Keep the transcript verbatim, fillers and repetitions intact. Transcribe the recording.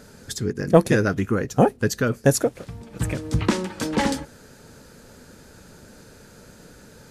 Let's do it then. Okay. Yeah, that'd be great. All right. Let's go. Let's go. Let's go.